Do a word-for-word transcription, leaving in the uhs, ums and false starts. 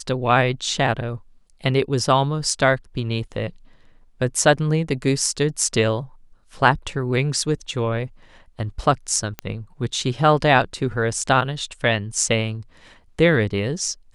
a wide shadow, and it was almost dark beneath it. But suddenly the goose stood still, flapped her wings with joy, and plucked something, which she held out to her astonished friend, saying, "There it is."